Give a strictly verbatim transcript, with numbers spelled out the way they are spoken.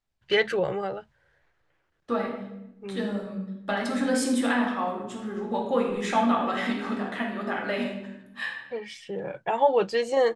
别琢磨了。对，嗯，嗯，本来就是个兴趣爱好，就是如果过于烧脑了，有点儿看着有点儿累。确实。然后我最近